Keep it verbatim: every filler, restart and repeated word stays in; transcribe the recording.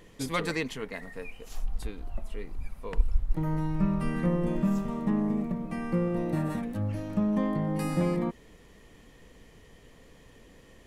Just want to do the intro again, okay? Two, three, four.